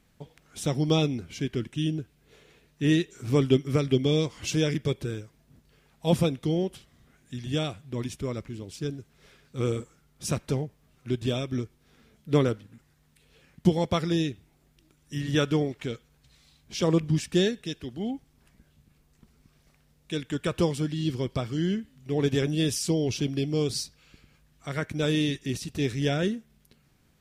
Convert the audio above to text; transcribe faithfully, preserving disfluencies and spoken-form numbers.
Saruman chez Tolkien et Voldemort chez Harry Potter. En fin de compte, il y a dans l'histoire la plus ancienne euh, Satan, le diable, dans la Bible. Pour en parler, il y a donc Charlotte Bousquet qui est au bout, quelques quatorze livres parus, dont les derniers sont chez Mnemos, Arachnae et Cytheriae,